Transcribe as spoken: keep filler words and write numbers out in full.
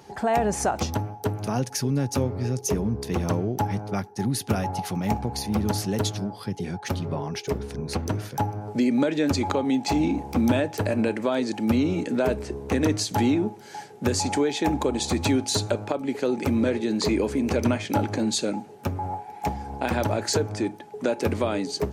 declared as such. Die Weltgesundheitsorganisation, die W H O, hat wegen der Ausbreitung des Mpox-Virus letzte Woche die höchste Warnstufe ausgerufen. The emergency committee met and advised me that, in its view, the situation constitutes a public health emergency of international concern. I have accepted that advice